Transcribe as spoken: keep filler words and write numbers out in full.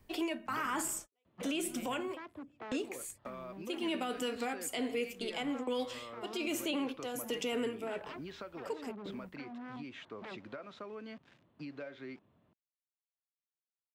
taking a bus at least one weeks. Thinking about the verbs end with en rule, what do you think does the German verb cook?